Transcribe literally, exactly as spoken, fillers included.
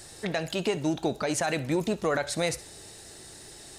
डंकी के दूध को कई सारे ब्यूटी प्रोडक्ट्स में